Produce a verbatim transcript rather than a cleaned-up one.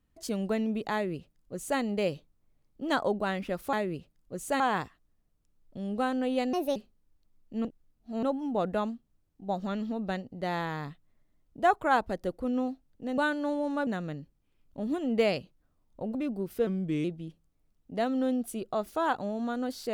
Chingwan bi awe, osande na oguanhwefo awe, osande ngwan no ye no no mbodom bo hon ho ban daa. Da kora pataku no na ngwan no nwoma namen. Ohun de ogu bi gu fam beebi. Dam no nti ofa nwoma no hye